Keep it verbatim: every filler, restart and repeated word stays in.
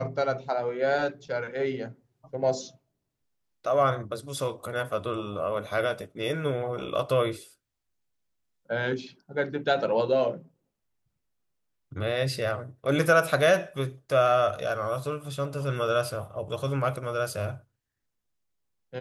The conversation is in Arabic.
ثلاث حلويات شرقية في مصر. طبعا البسبوسة والكنافة دول أول حاجات اتنين، والقطايف. ماشي، الحاجات دي بتاعت رمضان. ماشي يا عم، قول لي ثلاث حاجات بت يعني على طول في شنطة المدرسة أو بتاخدهم معاك المدرسة يعني.